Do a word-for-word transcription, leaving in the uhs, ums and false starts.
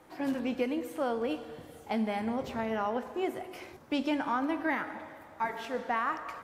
from the beginning slowly, and then we'll try it all with music. Begin on the ground. Arch your back,